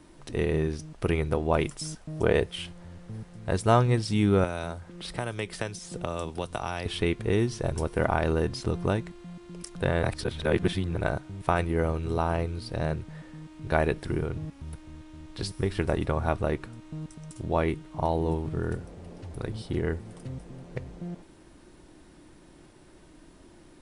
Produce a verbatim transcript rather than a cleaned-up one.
is putting in the whites, which as long as you uh, just kind of make sense of what the eye shape is and what their eyelids look like, then actually you're gonna find your own lines and guide it through, and just make sure that you don't have like white all over like here.